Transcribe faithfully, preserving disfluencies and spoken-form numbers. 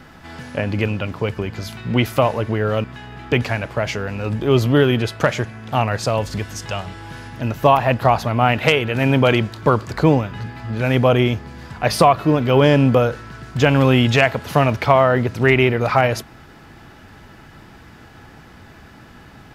and to get them done quickly, because we felt like we were under big kind of pressure, and it was really just pressure on ourselves to get this done. And the thought had crossed my mind, hey, did anybody burp the coolant? Did anybody, I saw coolant go in, but generally you jack up the front of the car, you get the radiator to the highest